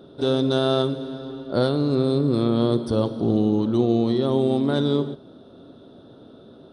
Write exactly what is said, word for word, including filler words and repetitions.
أن تقولوا يوم القيامة